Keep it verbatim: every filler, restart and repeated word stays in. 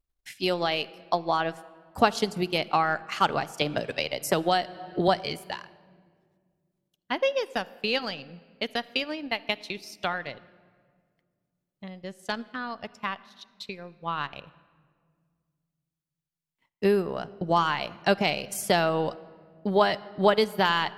feel like a lot of questions we get are, how do I stay motivated? So what what is that? I think it's a feeling. It's a feeling that gets you started. And it is somehow attached to your why. Ooh, why? Okay, so what what is that